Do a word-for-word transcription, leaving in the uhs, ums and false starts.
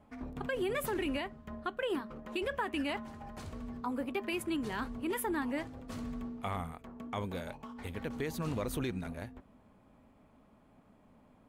அப்ப என்ன சொல்றீங்க? அப்படியா? எங்க பாத்தீங்க? அவங்க கிட்ட பேசுனீங்களா? என்ன சொன்னாங்க? அவங்க என்கிட்ட பேசணும்னு வர சொல்லி இருந்தாங்க.